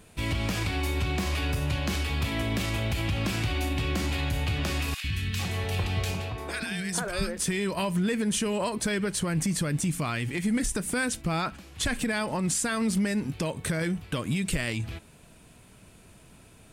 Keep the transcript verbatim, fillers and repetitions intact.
Part two of Live and Shore October twenty twenty-five. If you missed the first part, check it out on soundsmint dot co dot uk.